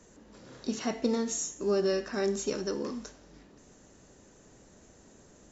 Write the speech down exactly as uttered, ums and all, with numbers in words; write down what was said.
if happiness were the currency of the world